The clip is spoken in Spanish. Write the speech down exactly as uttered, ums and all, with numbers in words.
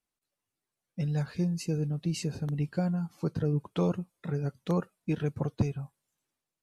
En la agencia de noticias americana fue traductor, redactor y reportero.